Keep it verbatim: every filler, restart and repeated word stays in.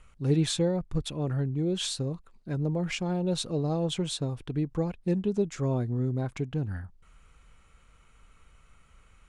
Lady Sarah puts on her newest silk, and the Marchioness allows herself to be brought into the drawing-room after dinner.